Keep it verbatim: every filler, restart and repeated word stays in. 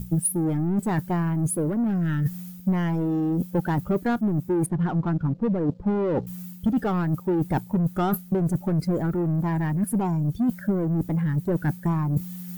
เสียงจากการเสวนาในโอกาสครบรอบหนึ่งปีสภาองค์กรของผู้บริโภคพิธีกรคุยกับคุณก๊อฟเบญจพลเชยอรุณดารานักแสดงที่เคยมีปัญหาเกี่ยวกับการ